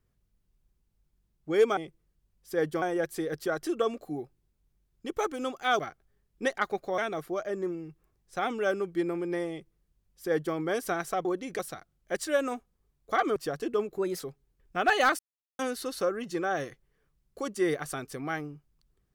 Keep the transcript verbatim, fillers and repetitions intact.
Wei ma sɛ John yɛte atuatedɔm kuo. Nnipa binom a wɔba ne akokɔ Ghanafoɔ anim saa mmerɛ no binom ne sɛ John Mensa Sabodi Gasa. Akyire no, Kwame atuatedɔm kuo yi so. Nana Yaa nso sɔre gyinae ko gyee Asanteman.